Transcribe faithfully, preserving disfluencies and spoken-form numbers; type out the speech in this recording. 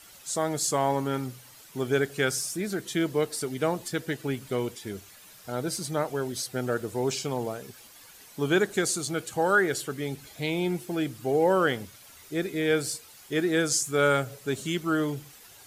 Song of Solomon, Leviticus. These are two books that we don't typically go to. Uh, this is not where we spend our devotional life. Leviticus is notorious for being painfully boring. It is, it is the, the Hebrew